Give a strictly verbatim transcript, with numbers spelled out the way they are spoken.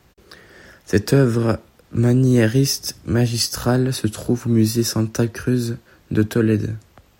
Cette œuvre maniériste magistrale se trouve au musée Santa Cruz de Tolède.